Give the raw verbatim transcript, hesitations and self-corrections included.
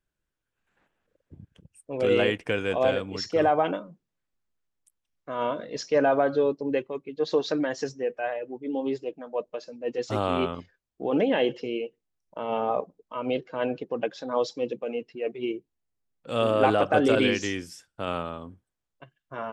तो वही। लाइट कर देता और है मूड इसके को। अलावा ना, हाँ इसके अलावा जो तुम देखो कि जो सोशल मैसेज देता है वो भी मूवीज देखना बहुत पसंद है। जैसे कि हाँ। वो नहीं आई थी आ, आमिर खान की प्रोडक्शन हाउस में जो बनी थी अभी, अ, लापता लापता लेडीज। लेडीज, हाँ। हाँ